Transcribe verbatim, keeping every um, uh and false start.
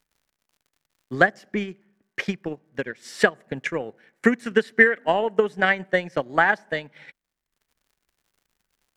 Let's be people that are self-controlled. Fruits of the Spirit, all of those nine things. The last thing,